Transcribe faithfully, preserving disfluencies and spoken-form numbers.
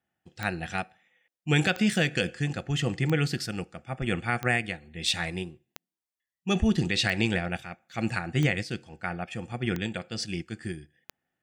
ทุกท่านนะครับเหมือนกับที่เคยเกิดขึ้นกับผู้ชมที่ไม่รู้สึกสนุกกับภาพยนตร์ภาคแรกอย่าง The Shining เมื่อพูดถึง The Shining แล้วนะครับคำถามที่ใหญ่ที่สุดของการรับชมภาพยนตร์เรื่อง ด็อกเตอร์ Sleep ก็คือ